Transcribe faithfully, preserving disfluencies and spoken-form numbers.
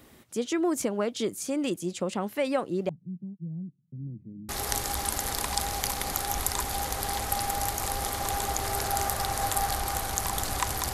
截至目前为止，清理及求偿费用已两亿多元。